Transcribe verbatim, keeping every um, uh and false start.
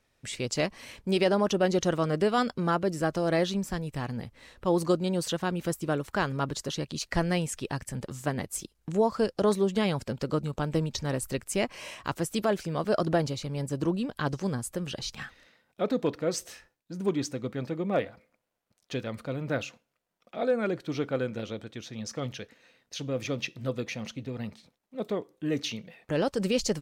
W świecie nie wiadomo, czy będzie czerwony dywan, ma być za to reżim sanitarny. Po uzgodnieniu z szefami festiwalu w Cannes ma być też jakiś kaneński akcent w Wenecji. Włochy rozluźniają w tym tygodniu pandemiczne restrykcje, a festiwal filmowy odbędzie się między drugim a dwunastym września. A to podcast z dwudziestego piątego maja. Czytam w kalendarzu. Ale na lekturze kalendarza przecież się nie skończy. Trzeba wziąć nowe książki do ręki. No to lecimy. Prelot dwieście